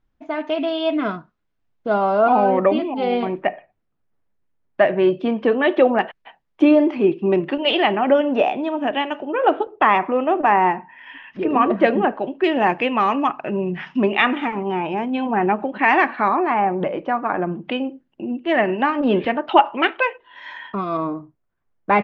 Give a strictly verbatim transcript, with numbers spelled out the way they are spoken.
Sao cháy đen à? Trời ơi, Ồ tiếc đúng ghê. rồi, tại, tại vì chiên trứng nói chung là chiên thì mình cứ nghĩ là nó đơn giản nhưng mà thật ra nó cũng rất là phức tạp luôn đó bà. Cái Dữ món trứng là cũng kia là cái món mà ừm, mình ăn hàng ngày á, nhưng mà nó cũng khá là khó làm để cho gọi là một cái cái là nó nhìn cho nó thuận mắt á. Ờ, bà